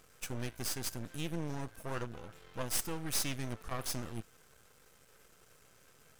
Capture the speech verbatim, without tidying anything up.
which will make the system even more portable while still receiving approximately